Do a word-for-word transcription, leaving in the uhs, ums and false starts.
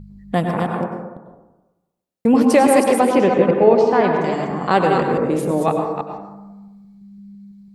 なんか、気持ちは先走るってこうしたいみたいなのあるんだよ、理想は。